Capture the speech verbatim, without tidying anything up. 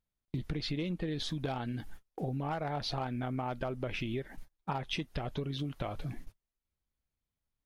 Il presidente del Sudan, Omar Hassan Ahmad al-Bashir, ha accettato il risultato.